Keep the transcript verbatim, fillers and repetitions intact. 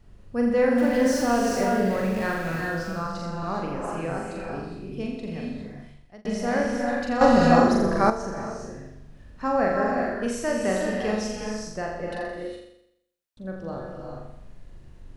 When therefore he saw that every morning Amnon was not in body as he ought to be, he came to him, and desired to tell him what was the cause of it. However, he said that he guessed that it was the blood.